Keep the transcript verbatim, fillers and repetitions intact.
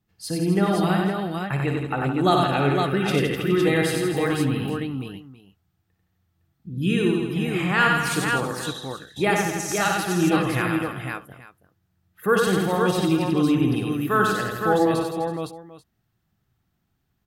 So you know what? I know what? I could, I would love it. I would appreciate it if you were there supporting me. You, you have supporters. Yes, it sucks when you don't have them. First and foremost, you need to believe in you. First and foremost,